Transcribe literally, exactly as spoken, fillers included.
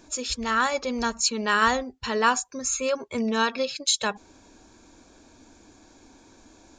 sich nahe dem Nationalen Palastmuseum im nördlichen Stadtteil.